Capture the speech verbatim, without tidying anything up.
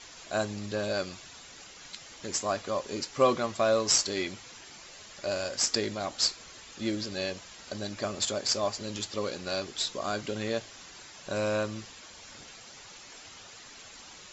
and um, it's like oh, it's program files, Steam, uh, Steam apps, username, and then Counter-Strike source, and then just throw it in there, which is what I've done here. Um,